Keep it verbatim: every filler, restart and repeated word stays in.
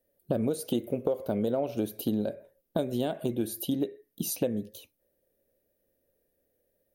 La mosquée comporte un mélange de style indien et de style islamique.